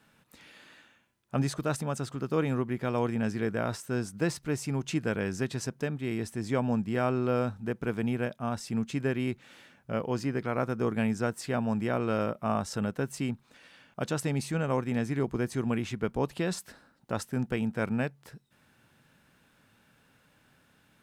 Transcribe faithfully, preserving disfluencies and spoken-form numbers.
Am discutat, stimați ascultători, în rubrica La Ordinea Zilei de astăzi despre sinucidere. zece septembrie este Ziua Mondială de Prevenire a Sinuciderii, o zi declarată de Organizația Mondială a Sănătății. Această emisiune La Ordinea Zilei o puteți urmări și pe podcast, tastând pe internet